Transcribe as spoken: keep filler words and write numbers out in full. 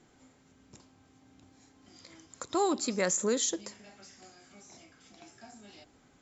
кто у тебя слышит